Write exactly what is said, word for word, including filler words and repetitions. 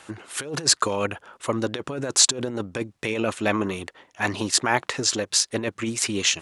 filled his gourd from the dipper that stood in the big pail of lemonade, and he smacked his lips in appreciation.